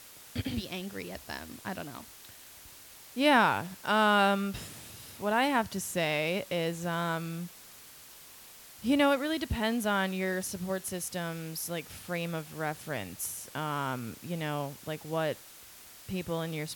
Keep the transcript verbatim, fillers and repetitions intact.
be angry at them. I don't know. Yeah. Um, what I have to say is, um, you know, it really depends on your support system's like frame of reference. Um, you know, like what people in your